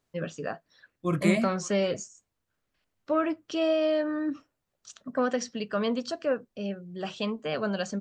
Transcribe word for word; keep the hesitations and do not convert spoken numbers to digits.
universidad. ¿Por qué? Entonces, porque, mm, ¿cómo te explico? Me han dicho que eh, la gente, bueno, las